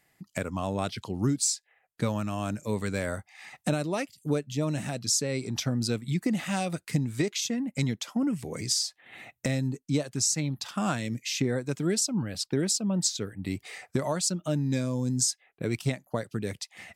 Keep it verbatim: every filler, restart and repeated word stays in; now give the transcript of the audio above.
etymological roots going on over there. And I liked what Jonah had to say in terms of you can have conviction in your tone of voice and yet at the same time share that there is some risk, there is some uncertainty, there are some unknowns that we can't quite predict.